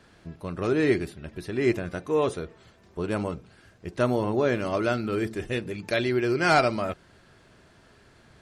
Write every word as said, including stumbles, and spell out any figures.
con Rodríguez, que es un especialista en estas cosas. Podríamos, estamos, bueno, hablando, ¿viste?, del calibre de un arma.